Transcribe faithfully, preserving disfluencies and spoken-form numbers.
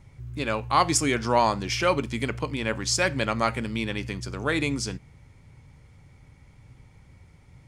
you know, obviously a draw on this show, but if you're going to put me in every segment, I'm not going to mean anything to the ratings. And